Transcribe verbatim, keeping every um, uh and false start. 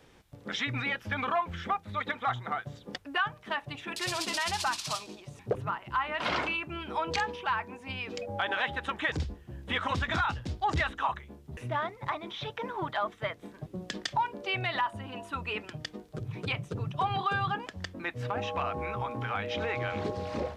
Schieben Sie jetzt den Rumpf schwupps durch den Flaschenhals. Dann kräftig schütteln und in eine Backform gießen. Zwei Eier geben und dann schlagen Sie... Eine rechte zum Kinn, vier kurze gerade und jetzt groggy. Dann einen schicken Hut aufsetzen. Und die Melasse hinzugeben. Jetzt gut umrühren. Mit zwei Spaten und drei Schlägern.